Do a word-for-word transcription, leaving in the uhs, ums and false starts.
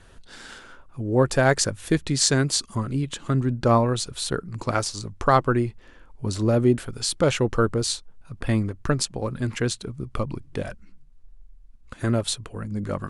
A war tax of fifty cents on each hundred dollars of certain classes of property was levied for the special purpose of paying the principal and interest of the public debt and of supporting the government.